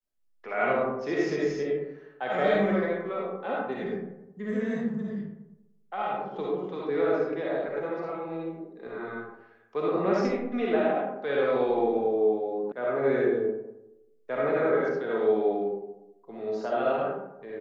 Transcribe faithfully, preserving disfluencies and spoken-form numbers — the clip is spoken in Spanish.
Claro, sí, sí, sí. Acá hay, por Ay, ejemplo, ah, dime. dime, dime, dime, dime. Ah, justo, justo te iba a decir que acá tenemos algo muy, eh, pues no, no es similar, pero carne de, carne de res, pero como salada.